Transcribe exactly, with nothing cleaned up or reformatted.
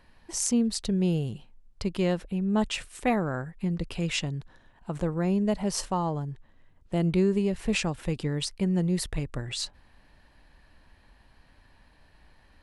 This seems to me to give a much fairer indication of the rain that has fallen than do the official figures in the newspapers.